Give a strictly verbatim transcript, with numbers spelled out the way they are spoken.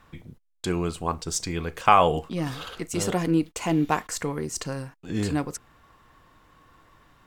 doers want to steal a cow. Yeah, it's you uh, sort of need ten backstories to, yeah. to know what's